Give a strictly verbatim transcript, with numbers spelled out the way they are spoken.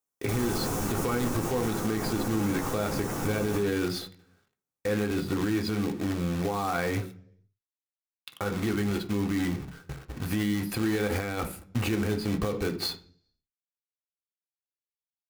His defining performance makes this movie the classic that it is, and it is the reason why I'm giving this movie the three and a half Jim Henson puppets